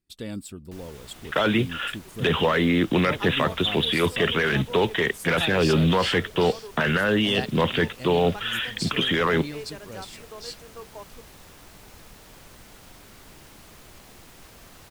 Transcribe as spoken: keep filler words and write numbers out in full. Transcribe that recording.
Cali dejó ahí un artefacto explosivo que reventó, que gracias a Dios no afectó a nadie, no afectó inclusive...